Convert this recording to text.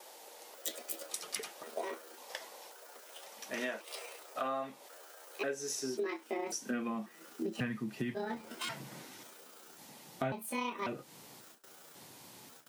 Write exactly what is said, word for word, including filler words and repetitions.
And yeah, um, as this is my first ever mechanical keyboard, I'd say I